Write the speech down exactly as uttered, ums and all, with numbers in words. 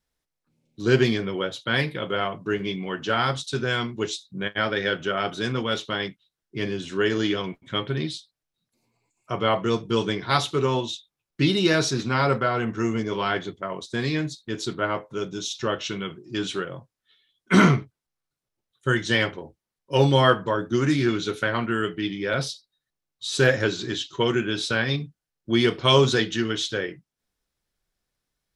living in the West Bank, about bringing more jobs to them, which now they have jobs in the West Bank in Israeli-owned companies, about build, building hospitals. B D S is not about improving the lives of Palestinians. It's about the destruction of Israel. For example, Omar Barghouti, who is a founder of B D S, say, has, is quoted as saying, "We oppose a Jewish state."